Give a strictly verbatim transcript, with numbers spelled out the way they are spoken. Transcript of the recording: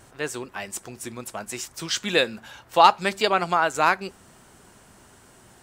Version eins Punkt siebenundzwanzig zu spielen. Vorab möchte ich aber nochmal sagen,